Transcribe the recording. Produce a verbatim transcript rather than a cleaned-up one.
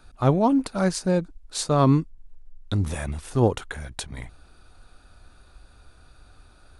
"I want," I said, "some—" and then a thought occurred to me.